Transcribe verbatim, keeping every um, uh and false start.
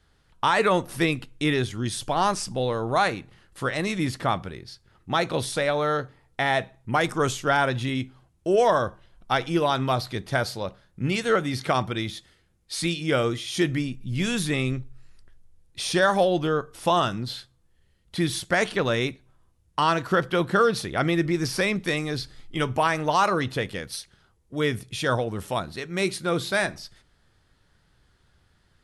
I don't think it is responsible or right for any of these companies, Michael Saylor at MicroStrategy or uh, Elon Musk at Tesla, neither of these companies' C E Os should be using shareholder funds to speculate on a cryptocurrency. I mean, it'd be the same thing as, you know, buying lottery tickets with shareholder funds. It makes no sense.